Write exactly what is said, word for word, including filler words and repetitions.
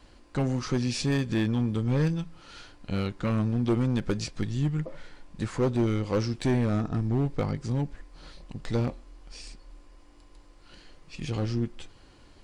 Quand vous choisissez des noms de domaine, euh, quand un nom de domaine n'est pas disponible, des fois de rajouter un, un mot par exemple. Donc là, si je rajoute